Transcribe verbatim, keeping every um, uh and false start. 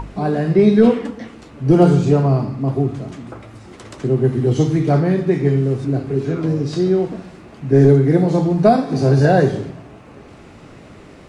al anhelo de una sociedad más, más justa. Creo que filosóficamente, que los, la expresión de deseo de lo que queremos apuntar es a veces a eso.